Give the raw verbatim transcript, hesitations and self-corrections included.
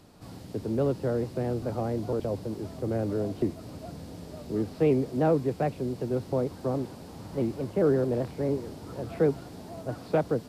that the military stands behind Boris Yeltsin as commander-in-chief. We've seen no defection to this point from the Interior Ministry uh, troops, uh, separate